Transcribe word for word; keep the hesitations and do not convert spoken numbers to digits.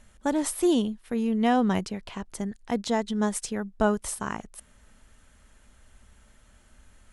Let us see, for you know, my dear captain, a judge must hear both sides.